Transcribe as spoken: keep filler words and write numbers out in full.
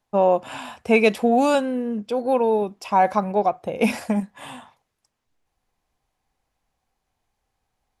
되게 좋은 쪽으로 잘 간 것 같아.